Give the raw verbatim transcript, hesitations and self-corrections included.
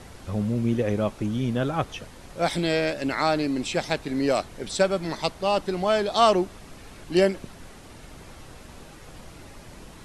هموم العراقيين العطشة. احنا نعاني من شحة المياه بسبب محطات المياه الآرو، لأن